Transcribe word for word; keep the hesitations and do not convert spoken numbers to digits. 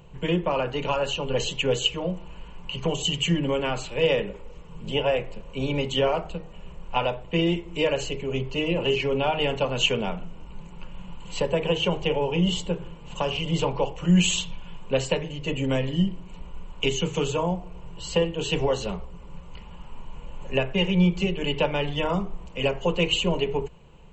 Par la dégradation de la situation qui constitue une menace réelle, directe et immédiate à la paix et à la sécurité régionale et internationale. Cette agression terroriste fragilise encore plus la stabilité du Mali et, ce faisant, celle de ses voisins. La pérennité de l'État malien et la protection des populations